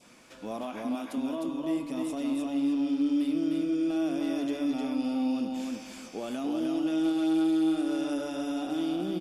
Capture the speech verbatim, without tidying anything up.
ورحمة ربك خير مما يجمعون ولولا